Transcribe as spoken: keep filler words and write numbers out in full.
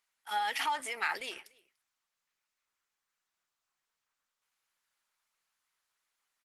呃，超级玛丽。